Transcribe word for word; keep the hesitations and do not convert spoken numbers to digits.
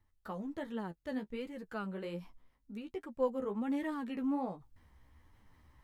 கவுண்டர்ல அத்தன பேர் இருக்காங்களே, வீட்டுக்கு போக ரொம்ப நேரம் ஆகிடுமோ?